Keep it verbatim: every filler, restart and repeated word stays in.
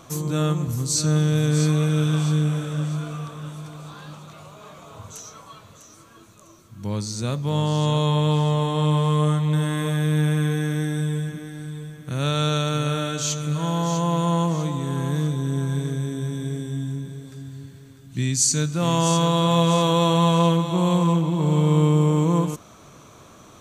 خودم حسین با زبان عشق‌های بی صدا